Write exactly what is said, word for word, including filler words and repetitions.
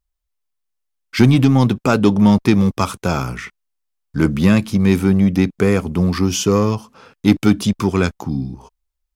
Je n'y demande pas d'augmenter mon partage. Le bien qui m'est venu des pères dont je sors est petit pour la cour.